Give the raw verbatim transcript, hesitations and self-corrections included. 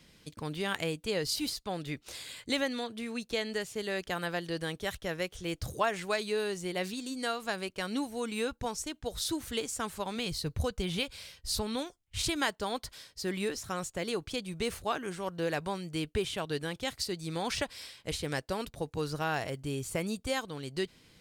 de conduire a été suspendu. L'événement du week-end, c'est le carnaval de Dunkerque avec les Trois Joyeuses et la ville innove avec un nouveau lieu pensé pour souffler, s'informer et se protéger. Son nom, Chez ma tante. Ce lieu sera installé au pied du Beffroi le jour de la bande des pêcheurs de Dunkerque ce dimanche. Chez ma tante proposera des sanitaires dont les deux